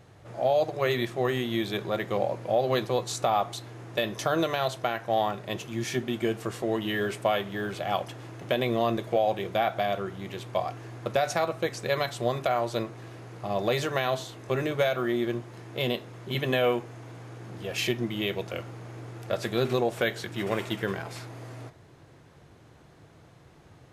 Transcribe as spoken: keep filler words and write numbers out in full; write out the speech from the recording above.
all the way before you use it. Let it go all the way until it stops. Then turn the mouse back on, and you should be good for four years, five years out, depending on the quality of that battery you just bought. But that's how to fix the M X one thousand uh, laser mouse. Put a new battery even in it, even though you shouldn't be able to. That's a good little fix if you want to keep your mouse.